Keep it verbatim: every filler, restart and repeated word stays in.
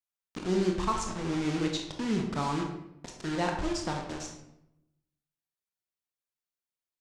the only possible way in which it can have gone is through that post office.